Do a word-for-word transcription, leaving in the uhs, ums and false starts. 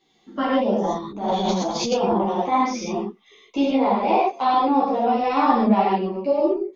Període de gestació o lactància tindrà dret a no treballar en horari nocturn